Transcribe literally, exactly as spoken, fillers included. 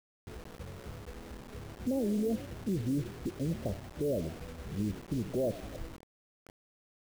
Na ilha existe um castelo de Silicótica.